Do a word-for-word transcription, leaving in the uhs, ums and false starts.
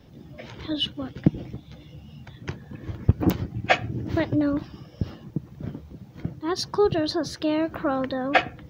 has what? But no. That's cool, there's a scarecrow though.